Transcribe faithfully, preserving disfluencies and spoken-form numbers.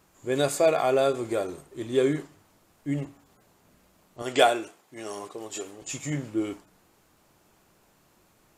Venafal alav gal. Il y a eu une, un gal, une, un, comment dire, une monticule de,